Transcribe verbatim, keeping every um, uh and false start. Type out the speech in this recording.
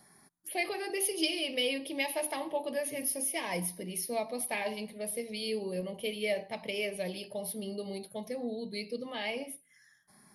Foi quando eu decidi meio que me afastar um pouco das redes sociais, por isso a postagem que você viu, eu não queria estar presa ali consumindo muito conteúdo e tudo mais.